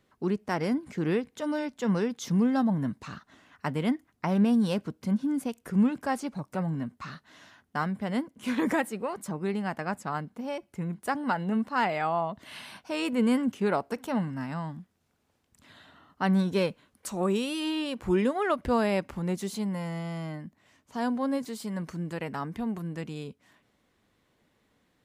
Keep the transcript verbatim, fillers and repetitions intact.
우리 딸은 귤을 쪼물쪼물 주물러 먹는 파. 아들은 알맹이에 붙은 흰색 그물까지 벗겨 먹는 파. 남편은 귤 가지고 저글링 하다가 저한테 등짝 맞는 파예요. 헤이드는 귤 어떻게 먹나요? 아니 이게 저희 볼륨을 높여에 보내주시는 사연 보내주시는 분들의 남편분들이